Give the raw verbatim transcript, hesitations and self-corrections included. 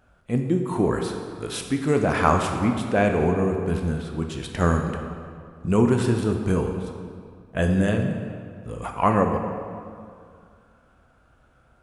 In due course, the Speaker of the House reached that order of business which is termed notices of bills, and then the Honorable